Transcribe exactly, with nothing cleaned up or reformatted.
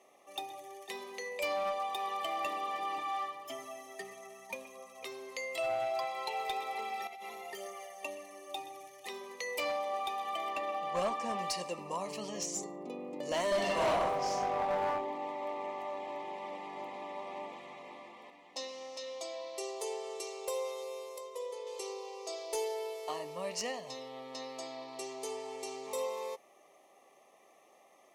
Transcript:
Welcome to the marvelous land of Oz. I'm Mardell.